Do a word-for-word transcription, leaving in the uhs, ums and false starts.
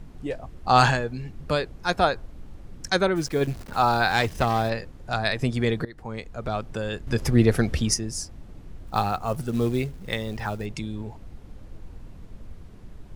Yeah. Um, but I thought, I thought it was good. Uh, I thought, uh, I think you made a great point about the, the three different pieces uh, of the movie and how they do